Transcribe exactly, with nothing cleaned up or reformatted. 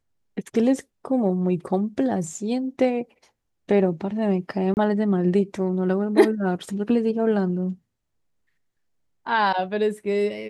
Es que él es como muy complaciente, pero parce, me cae mal ese maldito, no le vuelvo a hablar, siempre que le sigue hablando. Ah, pero es que